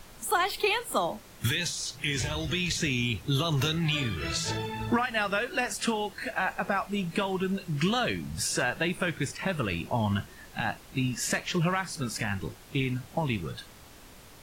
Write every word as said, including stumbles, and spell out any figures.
slash cancel. This is L B C London News. Right now, though, let's talk uh, about the Golden Globes. Uh, they focused heavily on uh, the sexual harassment scandal in Hollywood.